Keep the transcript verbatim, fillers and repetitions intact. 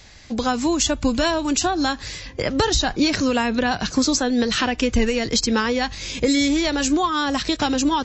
برافو شابو با، وإن شاء الله برشا ياخذوا العبرة خصوصا من الحركات هذه الاجتماعية اللي هي مجموعة الحقيقة مجموعة